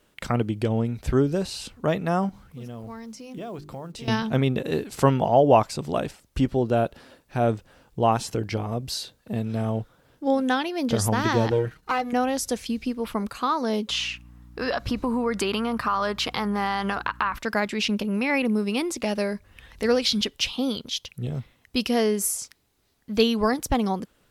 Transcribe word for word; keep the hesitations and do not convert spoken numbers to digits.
kind of be going through this right now, you with know, quarantine. Yeah, with quarantine. Yeah. I mean, from all walks of life, people that have lost their jobs and now well, not even just that. Together. I've noticed a few people from college, people who were dating in college and then after graduation getting married and moving in together, their relationship changed. Yeah. Because they weren't spending all the